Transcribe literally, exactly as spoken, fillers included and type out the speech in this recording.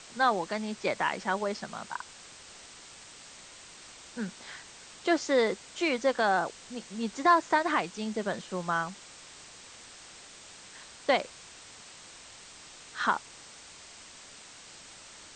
那我跟你解答一下为什么吧。嗯，就是据这个，你你知道《山海经》这本书吗？对，好，